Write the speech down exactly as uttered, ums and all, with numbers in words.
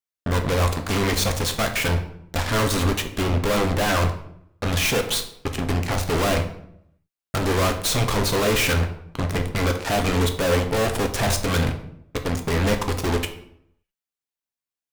but without a gloomy satisfaction, the houses which had been blown down, and the ships which had been cast away, and derived some consolation from thinking that heaven was bearing awful testimony against the iniquity which